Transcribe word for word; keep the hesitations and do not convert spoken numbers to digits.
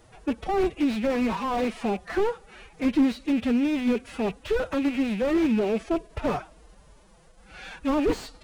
The point is very high for K, it is intermediate for T, and it is very low for P. Now this